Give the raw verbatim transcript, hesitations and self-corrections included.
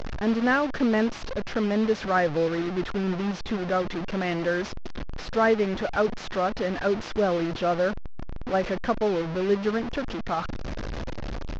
And now commenced a tremendous rivalry between these two doughty commanders, striving to outstrut and outswell each other, like a couple of belligerent turkey-cocks.